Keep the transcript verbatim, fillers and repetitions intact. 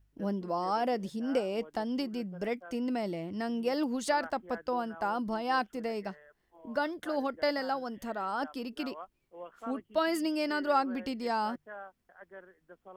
ಒಂದ್ ವಾರದ್ ಹಿಂದೆ ತಂದಿದ್ದಿದ್ ಬ್ರೆಡ್ ತಿಂದ್ಮೇಲೆ ನಂಗೆಲ್ಲ್ ಹುಷಾರ್ ತಪ್ಪತ್ತೋ ಅಂತ ಭಯ ಆಗ್ತಿದೆ ಈಗ. ಗಂಟ್ಲು, ಹೊಟ್ಟೆಲೆಲ್ಲ ಒಂಥರ ಕಿರಿಕಿರಿ. ಫುಡ್ ಪಾಯ್ಸನಿಂಗ್ ಏನಾದ್ರೂ ಆಗ್ಬಿಟಿದ್ಯಾ?